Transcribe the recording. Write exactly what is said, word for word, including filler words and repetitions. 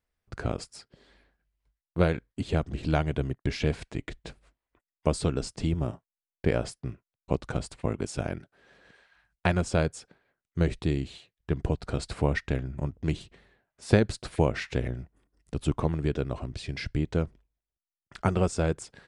Podcasts, weil ich habe mich lange damit beschäftigt, was soll das Thema der ersten Podcast-Folge sein. Einerseits möchte ich den Podcast vorstellen und mich selbst vorstellen. Dazu kommen wir dann noch ein bisschen später. Andererseits